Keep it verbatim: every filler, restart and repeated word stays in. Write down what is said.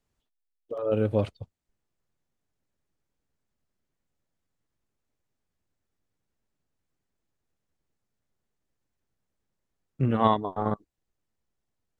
L'aeroporto. No, ma